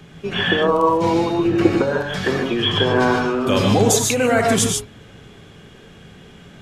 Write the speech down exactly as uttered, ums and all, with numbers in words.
Show you the best in Houston. The most interactive